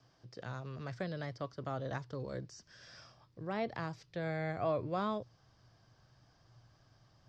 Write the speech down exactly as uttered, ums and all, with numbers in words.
Um, my friend and I talked about it afterwards. Right after, or while